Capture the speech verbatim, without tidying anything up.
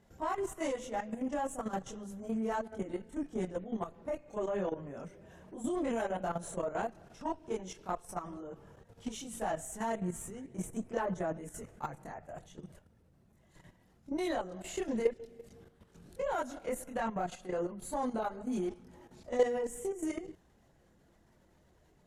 Paris'te yaşayan güncel sanatçımız Nil Yalker'i Türkiye'de bulmak pek kolay olmuyor. Uzun bir aradan sonra çok geniş kapsamlı kişisel sergisi İstiklal Caddesi Arter'de açıldı. Nil Hanım, şimdi birazcık eskiden başlayalım, sondan değil. Ee, sizi